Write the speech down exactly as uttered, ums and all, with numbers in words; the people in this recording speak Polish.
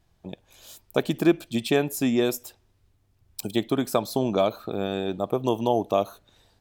Taki tryb dziecięcy jest w niektórych Samsungach, na pewno w Note'ach